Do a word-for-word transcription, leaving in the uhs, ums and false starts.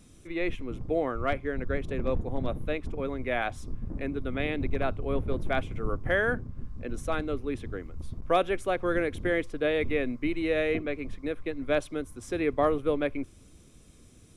Aviation was born right here in the great state of Oklahoma thanks to oil and gas and the demand to get out to oil fields faster to repair and to sign those lease agreements. Projects like we're going to experience today, again, B D A making significant investments, the city of Bartlesville making